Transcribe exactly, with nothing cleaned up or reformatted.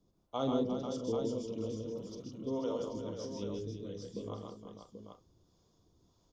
Ha inoltre trascorso come istruttore ospite presidente del Senato.